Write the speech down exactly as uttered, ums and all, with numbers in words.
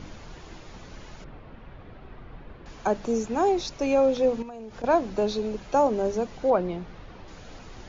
А ты знаешь, что я уже в Minecraft даже летал на законе?